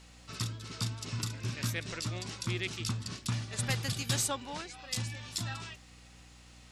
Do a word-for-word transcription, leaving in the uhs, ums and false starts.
É sempre bom vir aqui. As expectativas são boas para esta edição?